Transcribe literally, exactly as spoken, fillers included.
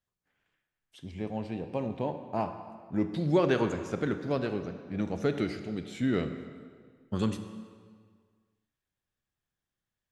Parce que je l'ai rangé il n'y a pas longtemps. Ah, le pouvoir des regrets. Ça s'appelle le pouvoir des regrets. Et donc en fait, je suis tombé dessus euh, en faisant une petite